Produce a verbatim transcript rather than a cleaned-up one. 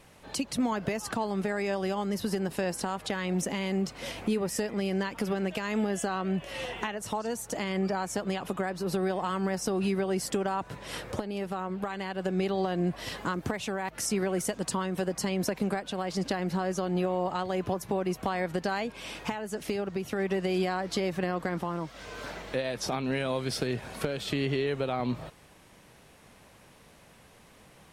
Ticked my best column very early on. This was in the first half, James, and you were certainly in that, because when the game was um, at its hottest and uh, certainly up for grabs, it was a real arm wrestle. You really stood up, plenty of um, run out of the middle and um, pressure acts. You really set the tone for the team. So congratulations, James Hose, on your uh, Leopold Sporties Player of the Day. How does it feel to be through to the uh, G F N L Grand Final? Yeah, it's unreal. Obviously, first year here, but um.